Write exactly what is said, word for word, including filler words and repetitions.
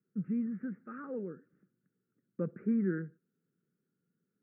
Jesus' followers. But Peter